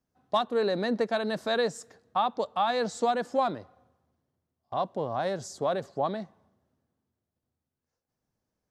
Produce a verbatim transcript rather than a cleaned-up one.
Patru elemente care ne feresc. Apă, aer, soare, foame. Apă, aer, soare, foame?